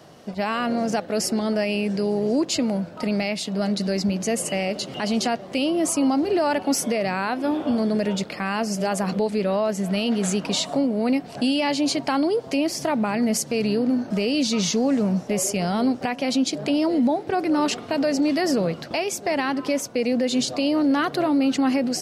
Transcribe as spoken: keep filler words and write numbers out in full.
Já nos aproximando aí do último trimestre do ano de dois mil e dezessete, a gente já tem assim, uma melhora considerável no número de casos das arboviroses, dengue, zika e chikungunya, e a gente está num intenso trabalho nesse período, desde julho desse ano, para que a gente tenha um bom prognóstico para dois mil e dezoito. É esperado que esse período a gente tenha naturalmente uma redução